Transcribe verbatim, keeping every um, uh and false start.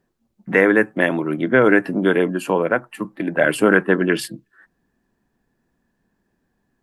devlet memuru gibi öğretim görevlisi olarak Türk dili dersi öğretebilirsin.